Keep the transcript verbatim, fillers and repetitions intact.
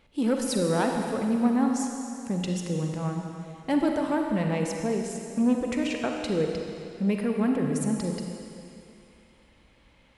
He hopes to arrive before anyone else, Francesca went on, and put the harp in a nice place, and lead Patricia up to it, and make her wonder who sent it.